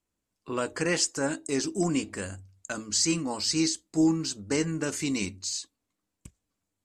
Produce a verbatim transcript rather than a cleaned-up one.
La cresta és única, amb cinc o sis punts ben definits.